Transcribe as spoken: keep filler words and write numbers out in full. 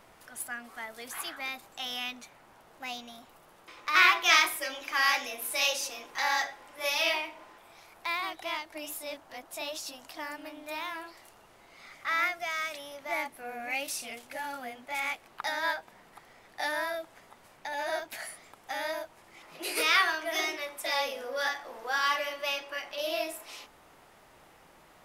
A song by Lucy Beth and Lainey. I got some condensation up there. I got precipitation coming down. I've got evaporation going back up, up, up, up. Now I'm gonna tell you what water vapor is.